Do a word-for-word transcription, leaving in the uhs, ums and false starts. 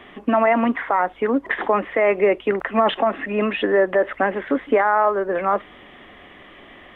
Não é muito fácil que se consegue aquilo que nós conseguimos da, da Segurança Social, dos nossos